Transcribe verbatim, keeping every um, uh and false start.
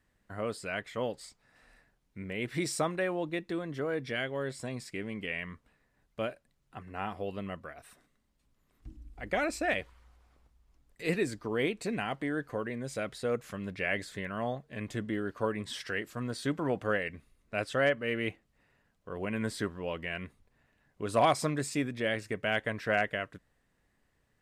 Our host, Zach Schultz. Maybe someday we'll get to enjoy a Jaguars Thanksgiving game, but I'm not holding my breath. I gotta say, it is great to not be recording this episode from the Jags funeral and to be recording straight from the Super Bowl parade. That's right, baby. We're winning the Super Bowl again. It was awesome to see the Jags get back on track after